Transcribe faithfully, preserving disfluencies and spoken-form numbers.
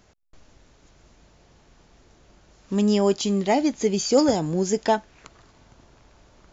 мне очень нравится веселая музыка